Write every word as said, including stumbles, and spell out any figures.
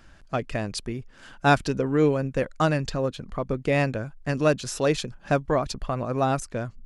I Cansby, after the ruin their unintelligent propaganda and legislation have brought upon Alaska.